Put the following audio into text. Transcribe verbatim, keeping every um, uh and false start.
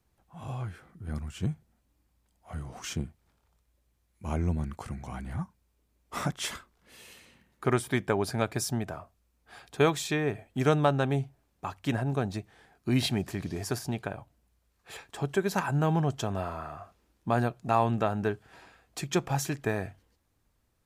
아, 왜 안 오지? 아유, 혹시 말로만 그런 거 아니야? 하차. 그럴 수도 있다고 생각했습니다. 저 역시 이런 만남이 맞긴 한 건지 의심이 들기도 했었으니까요. 저쪽에서 안 나오면 어쩌나. 만약 나온다 한들 직접 봤을 때